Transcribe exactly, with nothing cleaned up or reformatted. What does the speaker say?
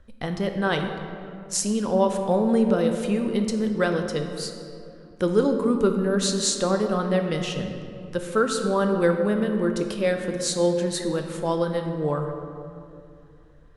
and at night, seen off only by a few intimate relatives, the little group of nurses started on their mission, the first one where women were to care for the soldiers who had fallen in war.